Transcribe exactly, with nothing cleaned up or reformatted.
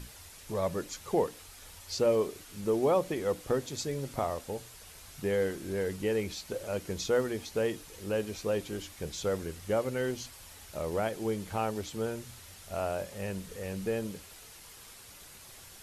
Robert's court. So the wealthy are purchasing the powerful. They're, they're getting st uh, conservative state legislatures, conservative governors, uh, right-wing congressmen, uh, and, and then